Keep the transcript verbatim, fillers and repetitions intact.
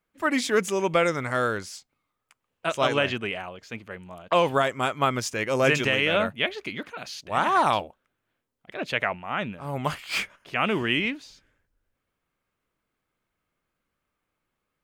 Pretty sure it's a little better than hers. Uh, allegedly, Alex. Thank you very much. Oh, right. My my mistake. Allegedly Zendaya, better. You actually, you're kind of stacked. Wow. I got to check out mine, then. Oh, my God. Keanu Reeves?